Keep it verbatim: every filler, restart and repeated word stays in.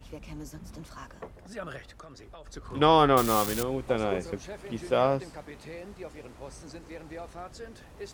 Wer käme sonst in Frage? Sie haben recht, kommen Sie, auf zu No, no, no, a mí no me gusta nada de eso. Quizás...